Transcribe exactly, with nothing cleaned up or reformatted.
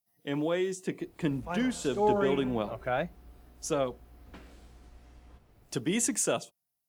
and ways to c- conducive to building wealth. Okay. So, to be successful,